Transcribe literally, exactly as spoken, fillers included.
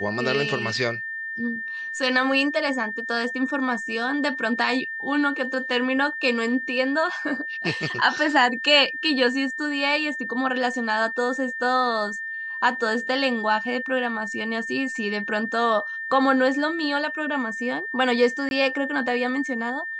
Voy a mandar la Sí. información. Mm, Suena muy interesante toda esta información. De pronto hay uno que otro término que no entiendo, a pesar que, que yo sí estudié y estoy como relacionada a todos estos, a todo este lenguaje de programación y así, sí, de pronto, como no es lo mío la programación, bueno, yo estudié, creo que no te había mencionado,